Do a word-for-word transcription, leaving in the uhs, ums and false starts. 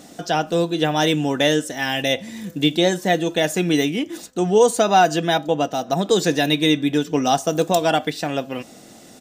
चाहते हो कि जो हमारी मॉडल्स एंड डिटेल्स है जो कैसे मिलेगी, तो वो सब आज मैं आपको बताता हूं। तो उसे जाने के लिए वीडियोज को लास्ट तक देखो। अगर आप इस चैनल पर